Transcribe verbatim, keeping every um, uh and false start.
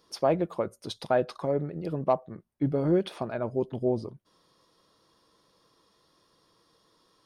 zwei gekreuzte Streitkolben in ihren Wappen, überhöht von einer roten Rose.